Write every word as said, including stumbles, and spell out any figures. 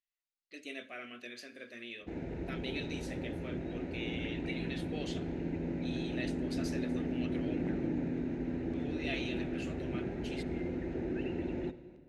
que él tiene para mantenerse entretenido. También él dice que fue porque él tenía una esposa y la esposa se le fue con otro hombre. Luego de ahí él empezó a tomar muchísimo.